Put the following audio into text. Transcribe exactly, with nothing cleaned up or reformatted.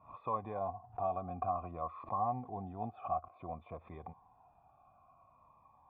soll der Parlamentarier Spahn Unionsfraktionschef werden.